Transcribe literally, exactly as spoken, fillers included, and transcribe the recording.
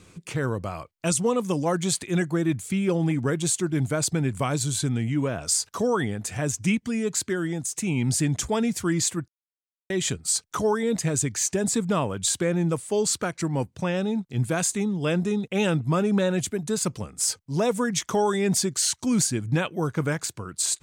care about. As one of the largest integrated fee-only registered investment advisors in the U S, Corient has deeply experienced teams in twenty-three strategic locations. Corient has extensive knowledge spanning the full spectrum of planning, investing, lending, and money management disciplines. Leverage Corient's exclusive network of experts